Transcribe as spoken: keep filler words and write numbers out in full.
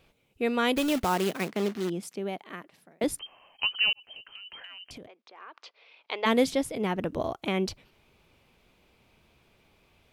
Your mind and your body aren't going to be used to it at first. To adapt, and that is just inevitable. And